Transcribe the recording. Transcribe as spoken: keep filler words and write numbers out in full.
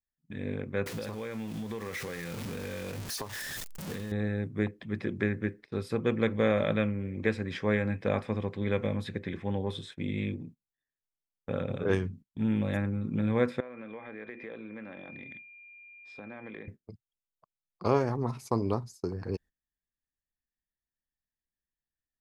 آآ بقت بقى صح. هواية م مُضرة شوية ب صح. آآ بت بت ب بتسبب لك بقى ألم جسدي شوية إن أنت قاعد فترة طويلة بقى ماسك التليفون وباصص فيه. ف أيوه. إمم، يعني من الهوايات فعلًا الواحد يا ريت يقلل منها يعني، بس هنعمل إيه؟ آه يا عم أحسن، أحسن يعني